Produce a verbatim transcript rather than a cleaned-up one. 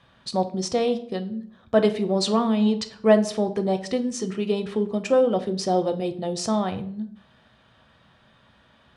was not mistaken, but if he was right, Ransford the next instant regained full control of himself and made no sign.